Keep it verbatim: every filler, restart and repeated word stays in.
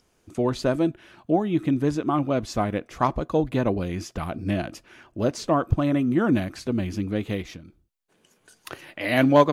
four seven, or you can visit my website at tropical getaways dot net. Let's start planning your next amazing vacation. And welcome